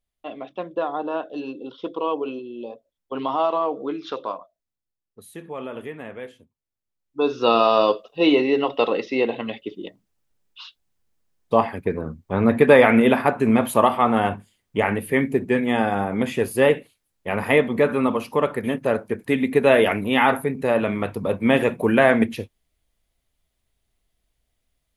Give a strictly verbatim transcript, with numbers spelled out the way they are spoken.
معتمدة على ال- الخبرة وال- والمهارة والشطارة. الصيت ولا الغنى يا باشا؟ بالضبط، هي دي النقطة الرئيسية اللي احنا بنحكي فيها. صح كده. انا كده يعني الى حد ما بصراحه انا يعني فهمت الدنيا ماشيه ازاي. يعني حقيقه بجد انا بشكرك ان انت رتبت لي كده، يعني ايه، عارف انت لما تبقى دماغك كلها متش